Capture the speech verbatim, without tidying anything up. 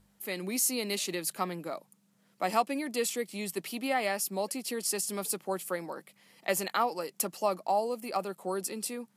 And we see initiatives come and go. By helping your district use the P B I S multi-tiered system of support framework as an outlet to plug all of the other cords into,